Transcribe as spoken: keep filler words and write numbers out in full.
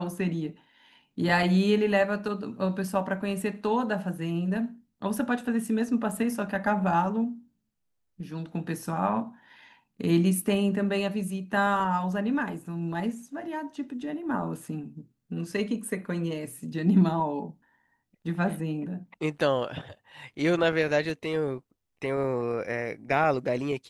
qual seria. E aí ele leva todo o pessoal para conhecer toda a fazenda. Ou você pode fazer esse mesmo passeio, só que a cavalo, junto com o pessoal. Eles têm também a visita aos animais, o mais variado tipo de animal, assim. Não sei o que que você conhece de animal de fazenda. Então, eu na verdade eu tenho tenho é, galo, galinha aqui